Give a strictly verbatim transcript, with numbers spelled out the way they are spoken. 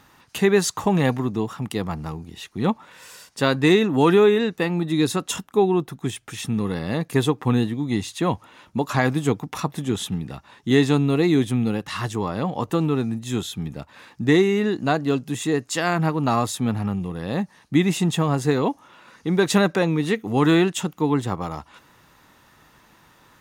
케이비에스 콩 앱으로도 함께 만나고 계시고요. 자, 내일 월요일 백뮤직에서 첫 곡으로 듣고 싶으신 노래 계속 보내주고 계시죠? 뭐 가요도 좋고 팝도 좋습니다. 예전 노래, 요즘 노래 다 좋아요. 어떤 노래든지 좋습니다. 내일 낮 열두 시에 짠 하고 나왔으면 하는 노래 미리 신청하세요. 임백천의 백뮤직 월요일 첫 곡을 잡아라.